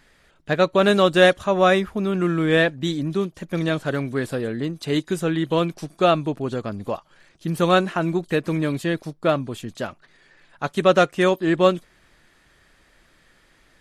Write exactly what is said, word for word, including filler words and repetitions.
백악관은 어제 하와이 호놀룰루의 미 인도태평양 사령부에서 열린 제이크 설리번 국가안보보좌관과 김성한 한국 대통령실 국가안보실장, 아키바 다케오 일본